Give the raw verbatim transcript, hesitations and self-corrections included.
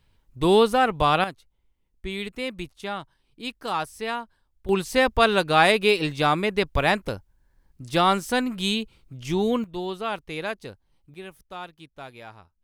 दो ज्हार बारां च, पीड़तें बिच्चा इक आसेआ पुलसै पर लगाए गे इल्जामें दे परैंत्त जानसन गी जून दो ज्हार तेरां च गिरफ्तार कीता गेआ हा।